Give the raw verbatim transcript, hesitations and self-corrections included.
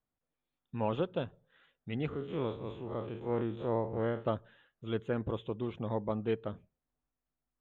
Можете? Мені хотілося послухати історію цього поета з лицем простодушного бандита.